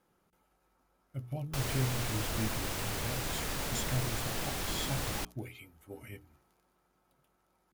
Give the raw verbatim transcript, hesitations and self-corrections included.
Upon returning to his bedroom, Rex discovers a hot supper waiting for him.